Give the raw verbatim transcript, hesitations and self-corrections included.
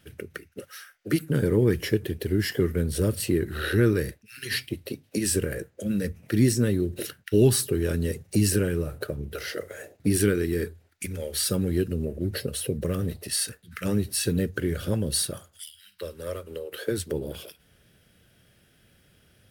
to bitno. Bitno jer ove četiri terorističke organizacije žele uništiti Izrael. One priznaju postojanje Izraela kao države. Izrael je imao samo jednu mogućnost, obraniti se. Obraniti se ne prije Hamasa, da naravno od Hezbolaha.